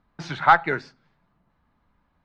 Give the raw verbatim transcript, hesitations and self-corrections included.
esses hackers